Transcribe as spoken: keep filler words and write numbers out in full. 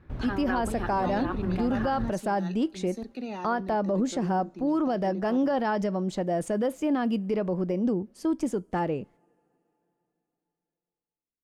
ಇತಿಹಾಸಕಾರ ದುರ್ಗಾ ಪ್ರಸಾದ್ ದೀಕ್ಷಿತ್ ಆತ ಬಹುಶಃ ಪೂರ್ವದ ಗಂಗ ರಾಜವಂಶದ ಸದಸ್ಯನಾಗಿದ್ದಿರಬಹುದೆಂದು ಸೂಚಿಸುತ್ತಾರೆ.